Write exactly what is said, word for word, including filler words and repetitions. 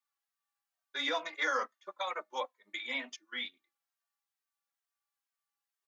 The young Arab took out a book and began to read.